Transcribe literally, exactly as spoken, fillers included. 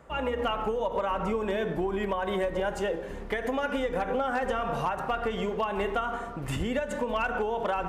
नेता को अपराधियों ने गोली मारी है। जहां कैथमा की यह घटना है जहां भाजपा के युवा नेता धीरज कुमार को अपराधी